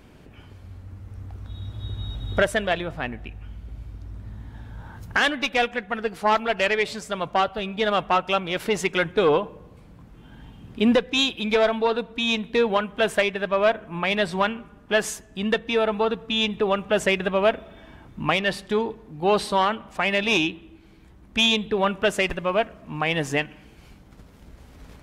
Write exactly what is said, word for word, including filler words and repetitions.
present value of annuity. Annuity calculate பண்ணதுக்கு formula derivations நம்ம பார்த்தோம். இங்கே நம்ம பார்க்கலாம் f is equal to இந்த p இங்கே வரும்போது p into one plus i to the power minus one plus இந்த p வரும்போது p into one plus i to the power minus two goes on finally p into one plus i to the power minus n.